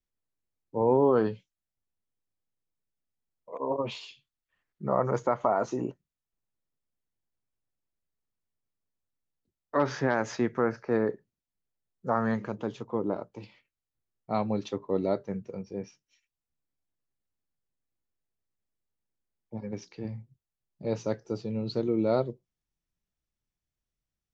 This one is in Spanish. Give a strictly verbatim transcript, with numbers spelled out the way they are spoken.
Uy, uy, no, no está fácil. O sea, sí, pues que a mí me encanta el chocolate. Amo el chocolate, entonces es que, exacto, sin un celular,